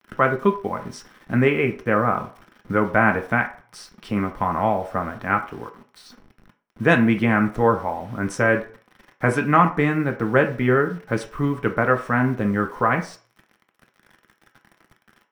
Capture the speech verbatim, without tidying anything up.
by the cook-boys, and they ate thereof, though bad effects came upon all from it afterwards. Then began Thorhall, and said, Has it not been that the Red Beard has proved a better friend than your Christ?